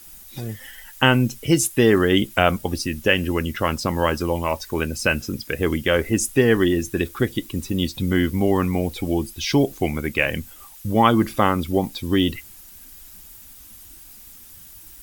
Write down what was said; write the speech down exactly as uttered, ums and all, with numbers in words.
Mm. And his theory, um, obviously the danger when you try and summarise a long article in a sentence, but here we go. His theory is that if cricket continues to move more and more towards the short form of the game, why would fans want to read